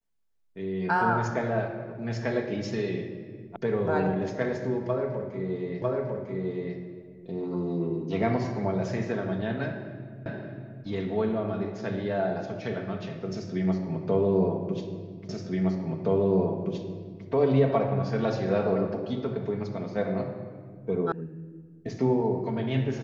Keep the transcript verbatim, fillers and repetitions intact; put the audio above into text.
Eh, fue una Ah, escala, una escala que hice, pero la vale. escala estuvo padre porque, padre porque eh, llegamos como a las seis de la mañana y el vuelo a Madrid salía a las ocho de la noche, entonces tuvimos como todo, pues, entonces tuvimos como todo, pues, todo el día para conocer la ciudad o lo poquito que pudimos conocer, ¿no? Pero estuvo conveniente